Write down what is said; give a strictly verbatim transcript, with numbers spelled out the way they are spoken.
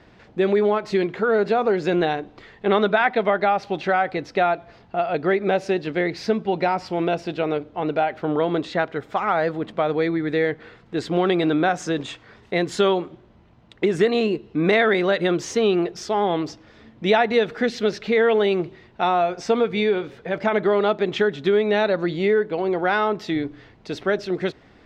then we want to encourage others in that. And on the back of our gospel tract, it's got a great message, a very simple gospel message on the on the back from Romans chapter five, which, by the way, we were there this morning in the message. And so, is any merry, let him sing psalms. The idea of Christmas caroling, uh, some of you have, have kind of grown up in church doing that every year, going around to, to spread some Christmas.